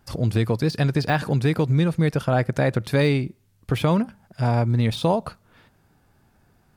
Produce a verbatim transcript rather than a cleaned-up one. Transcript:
ontwikkeld is. En het is eigenlijk ontwikkeld min of meer tegelijkertijd door twee personen. Uh, meneer Salk